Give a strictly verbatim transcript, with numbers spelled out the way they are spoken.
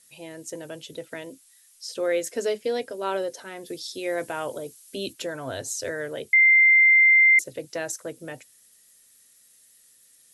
hands in a bunch of different stories because I feel like a lot of the times we hear about like beat journalists or like specific desk like Metro